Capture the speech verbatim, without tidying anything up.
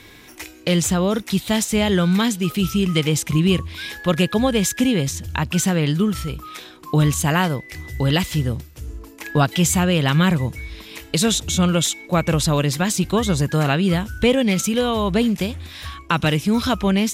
El sabor quizás sea lo más difícil de describir, porque ¿cómo describes a qué sabe el dulce, o el salado, o el ácido, o a qué sabe el amargo? Esos son los cuatro sabores básicos, los de toda la vida, pero en el siglo veinte apareció un japonés